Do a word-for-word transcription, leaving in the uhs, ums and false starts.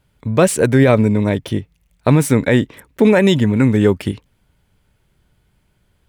Bus ꯑꯗꯨ ꯌꯥꯝꯅ ꯅꯨꯡꯉꯥꯏꯈꯤ ꯑꯃꯁꯨꯡ ꯑꯩ ꯄꯨꯡ ꯑꯅꯤꯒꯤ ꯃꯅꯨꯡꯗ ꯌꯧꯈꯤ꯫